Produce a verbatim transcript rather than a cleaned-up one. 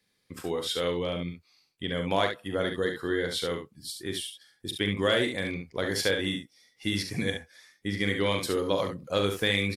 for. So, um, you know, Mike, you've had a great career. So it's, it's, it's been great. And like I said, he, he's going to, he's going to go on to a lot of other things.